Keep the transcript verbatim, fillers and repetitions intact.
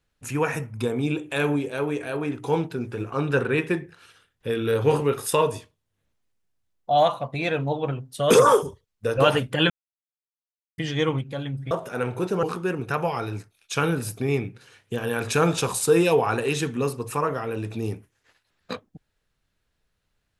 في واحد جميل قوي قوي قوي، الكونتنت الاندر ريتد، المخبر الاقتصادي. اه خطير المخبر الاقتصادي، ده يقعد تحفه. يتكلم مفيش غيره بيتكلم فيه. بالظبط، انا من كتر ما مخبر متابعه على الشانلز اتنين، يعني على الشانل شخصيه وعلى ايجي بلس، بتفرج على الاتنين.